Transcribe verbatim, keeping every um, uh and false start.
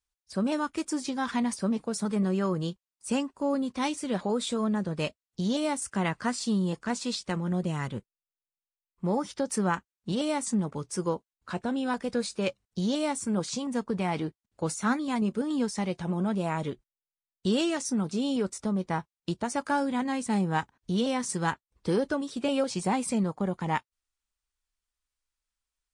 染分辻が花染小袖のように、先行に対する褒章などで、家康から家臣へ下賜したものである。もう一つは、家康の没後、形見分けとして、家康の親族である、御三家に分与されたものである。家康の侍医を務めた、板坂占い祭は、家康は、豊臣秀吉在世の頃から、